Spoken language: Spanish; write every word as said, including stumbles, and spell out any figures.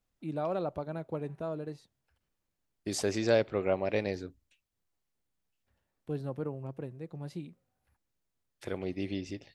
y la hora la pagan a cuarenta dólares. Y usted sí sabe programar en eso, Pues no, pero uno aprende, ¿cómo así? pero muy difícil.